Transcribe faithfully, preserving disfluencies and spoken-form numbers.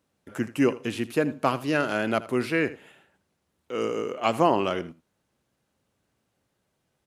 La culture égyptienne parvient à un apogée euh, avant la